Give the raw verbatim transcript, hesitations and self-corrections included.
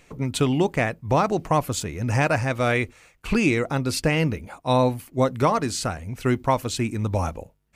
to look at Bible prophecy and how to have a clear understanding of what God is saying through prophecy in the Bible.